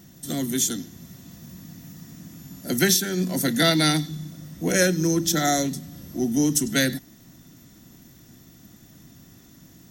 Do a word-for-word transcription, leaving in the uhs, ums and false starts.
No vision. A vision of a Ghana where no child will go to bed